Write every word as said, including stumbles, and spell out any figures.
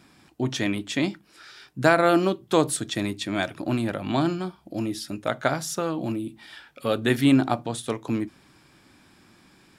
ucenicii, dar nu toți ucenicii merg. Unii rămân, unii sunt acasă, unii devin apostoli cum